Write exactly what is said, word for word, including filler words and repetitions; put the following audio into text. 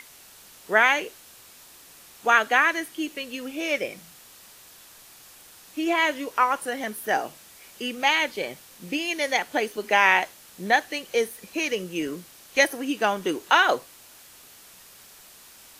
right? While God is keeping you hidden, he has you all to himself. Imagine being in that place with God. Nothing is hitting you. Guess what he gonna do? Oh,